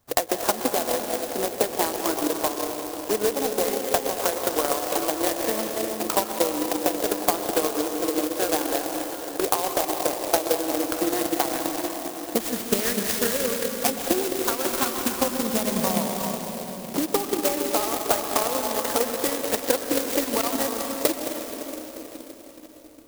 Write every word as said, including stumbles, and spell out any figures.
as they come together to make their town more beautiful. We live in a very special part of the world, and by nurturing and cultivating a sense of responsibility for the nature around us, we all benefit by living in a cleaner environment. This is very true. And can you tell us how people can get involved? People can get involved by following the Coasters Association Wellness